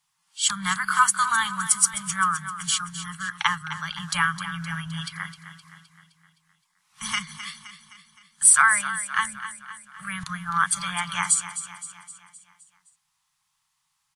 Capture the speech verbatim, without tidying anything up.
She'll never cross the line once it's been drawn, and she'll never, ever let you down when you really need her. Sorry, I'm rambling a lot today, I guess.